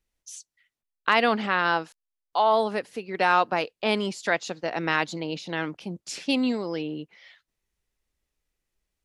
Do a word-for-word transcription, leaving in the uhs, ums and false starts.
I don't have all of it figured out by any stretch of the imagination. I'm continually